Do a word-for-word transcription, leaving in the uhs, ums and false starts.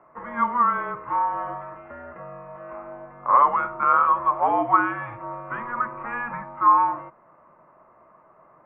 I went down the hallway, thinking the candy's strong.